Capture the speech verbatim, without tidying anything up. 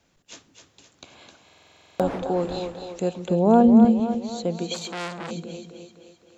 такой виртуальный собеседник